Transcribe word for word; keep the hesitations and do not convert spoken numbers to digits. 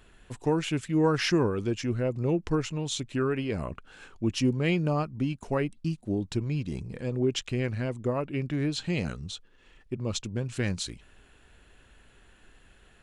Of course, if you are sure that you have no personal security out, which you may not be quite equal to meeting, and which can have got into his hands, it must have been fancy.